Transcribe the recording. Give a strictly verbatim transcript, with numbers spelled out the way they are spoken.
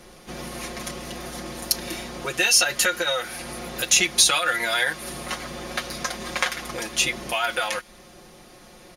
With this, I took a, a cheap soldering iron, a cheap five dollar